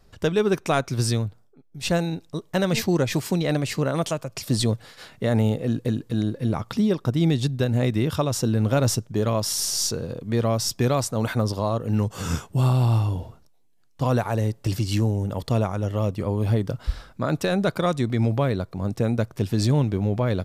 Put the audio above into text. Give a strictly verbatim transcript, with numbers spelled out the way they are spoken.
طيب ليه بدك تطلع على التلفزيون؟ مشان أنا مشهورة، شوفوني أنا مشهورة، أنا طلعت على التلفزيون. يعني ال ال ال العقلية القديمة جدا هيدي خلاص اللي انغرست براس براس براسنا ونحن صغار، إنه واو طالع على التلفزيون أو طالع على الراديو أو هيدا. ما أنت عندك راديو بموبايلك، ما أنت عندك تلفزيون بموبايلك،